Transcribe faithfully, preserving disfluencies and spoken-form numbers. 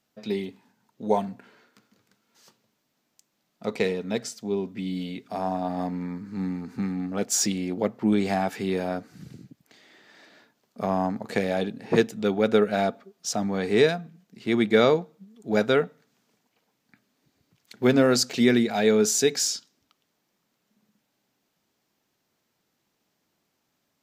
one. Okay, next will be, um, hmm, hmm, let's see, what do we have here? Um, okay, I hit the weather app somewhere here. Here we go, weather. Winner is clearly i O S six.